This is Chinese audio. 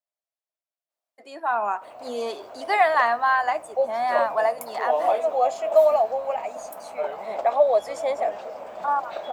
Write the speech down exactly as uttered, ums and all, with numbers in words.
地方了，你一个人来吗？来几天呀？我来给你安排。我是跟我老公，我俩一起去。然后我最先想去。啊。